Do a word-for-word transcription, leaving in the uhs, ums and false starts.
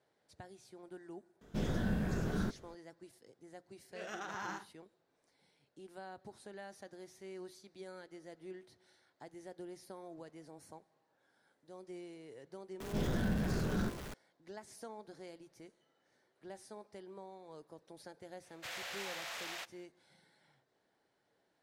Disparition de l'eau, séchement des, aquif- des aquifères, ah. de la pollution. Il va pour cela s'adresser aussi bien à des adultes, à des adolescents ou à des enfants, dans des, dans des mondes glaçants de réalité, glaçants tellement, euh, quand on s'intéresse un petit peu à l'actualité,